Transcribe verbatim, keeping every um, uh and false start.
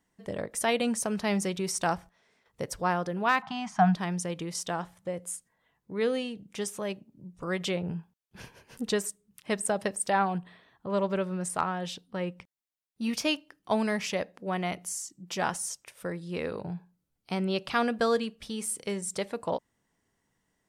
that are exciting. Sometimes I do stuff that's wild and wacky. Sometimes I do stuff that's really just like bridging, just hips up, hips down, a little bit of a massage. Like, you take ownership when it's just for you. And the accountability piece is difficult.